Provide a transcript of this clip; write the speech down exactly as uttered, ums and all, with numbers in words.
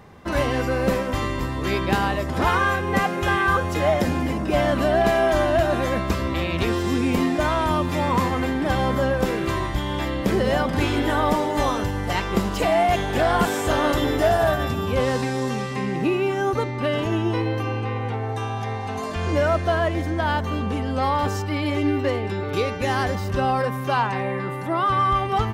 River, we gotta climb that mountain together. And if we love one another, there'll be no one that can take us under. Together we can heal the pain. Nobody's life will be lost in vain. You gotta start a fire from